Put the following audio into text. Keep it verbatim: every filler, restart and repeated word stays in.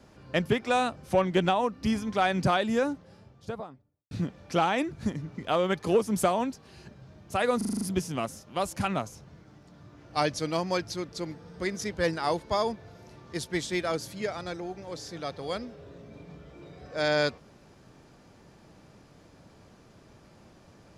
Entwickler von genau diesem kleinen Teil hier. Stefan. Klein, aber mit großem Sound. Zeig uns ein bisschen was. Was kann das? Also nochmal zu, zum prinzipiellen Aufbau. Es besteht aus vier analogen Oszillatoren. Äh,